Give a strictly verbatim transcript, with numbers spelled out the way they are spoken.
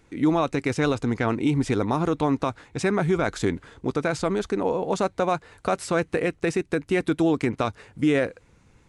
Jumala tekee sellaista, mikä on ihmisille mahdotonta, ja sen mä hyväksyn. Mutta tässä on myöskin osattava katsoa, että, ettei sitten tietty tulkinta vie